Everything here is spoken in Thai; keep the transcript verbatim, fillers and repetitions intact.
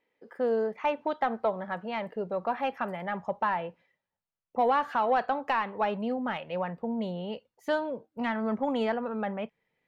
คือให้พูดตามตรงนะคะพี่แอนคือเบลก็ให้คำแนะนำเขาไปเพราะว่าเขาอะต้องการไวนิลใหม่ในวันพรุ่งนี้ซึ่งงานวันพรุ่งนี้แล้วมันไม่